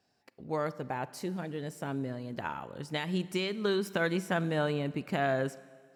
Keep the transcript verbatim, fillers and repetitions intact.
worth about two hundred and some million dollars. Now, he did lose thirty some million because